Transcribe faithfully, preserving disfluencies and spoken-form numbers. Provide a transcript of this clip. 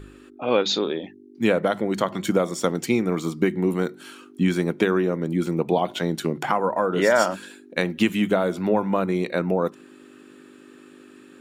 Oh, absolutely. Yeah, back when we talked in two thousand seventeen, there was this big movement using Ethereum and using the blockchain to empower artists yeah. and give you guys more money and more.